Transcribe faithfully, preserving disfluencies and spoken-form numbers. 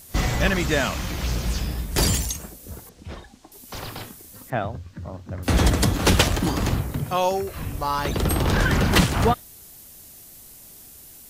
Enemy down. Hell. Oh, never mind. Oh my god.